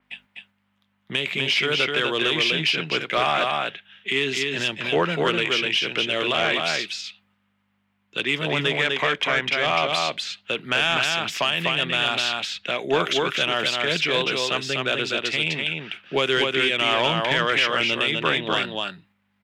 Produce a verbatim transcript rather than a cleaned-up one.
making, making sure, sure that their that relationship, relationship with God, God is, is an important, an important relationship, relationship in their, in their lives. lives. That even that when even they when get part-time, part-time jobs, jobs, that mass, that mass and finding, finding a mass, mass that works, that works within, within our schedule, schedule is something, something that is attained, attained whether it whether be in our own parish or in the neighboring one. one.